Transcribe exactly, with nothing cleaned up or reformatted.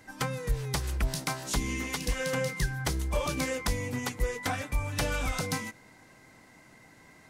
Chineke onye bi n'igwe ka anyị bulie aha gị.